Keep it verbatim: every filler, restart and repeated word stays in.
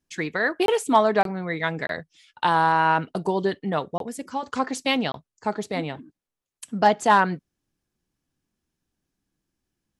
retriever. We had a smaller dog when we were younger. Um, a golden, no, what was it called? Cocker Spaniel, Cocker Spaniel. Mm-hmm. But, um,